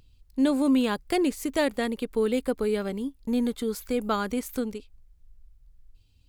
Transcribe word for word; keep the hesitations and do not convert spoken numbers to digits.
నువ్వు మీ అక్క నిశ్చితార్థానికి పోలేకపోయావని నిన్ను చూస్తే బాధేస్తుంది.